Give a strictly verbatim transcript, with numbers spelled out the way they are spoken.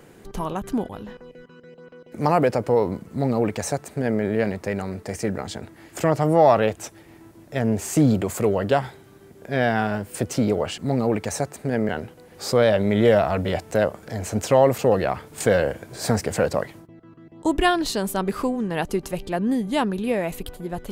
talat mål. Man arbetar på många olika sätt med miljönytta inom textilbranschen. Från att ha varit en sidofråga eh, för tio år sedan, många olika sätt med miljön, så är miljöarbete en central fråga för svenska företag. Och branschens ambitioner att utveckla nya miljöeffektiva